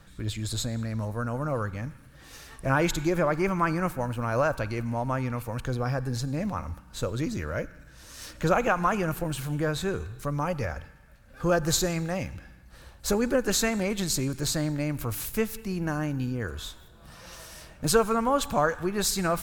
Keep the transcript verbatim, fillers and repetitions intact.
We just used the same name over and over and over again. And I used to give him, I gave him my uniforms when I left. I gave him all my uniforms because I had this name on them. So it was easy, right? Because I got my uniforms from guess who? From my dad, who had the same name. So we've been at the same agency with the same name for fifty-nine years. And so for the most part, we just, you know,